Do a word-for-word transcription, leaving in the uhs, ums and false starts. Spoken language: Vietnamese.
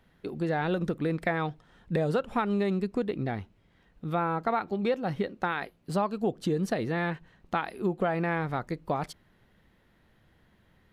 cái giá lương thực lên cao đều rất hoan nghênh cái quyết định này. Và các bạn cũng biết là hiện tại do cái cuộc chiến xảy ra tại Ukraine và cái quá